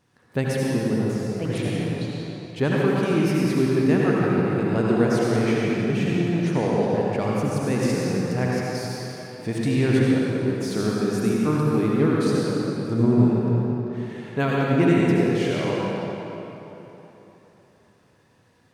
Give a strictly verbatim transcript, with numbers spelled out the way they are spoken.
Thanks for being with us. Thanks. Jennifer Keyes is with the Denver Company and led the restoration of Mission Control at Johnson Space Center in Texas. Fifty years ago, it served as the earthly nerve center of the moon. Now, at the beginning of today's show,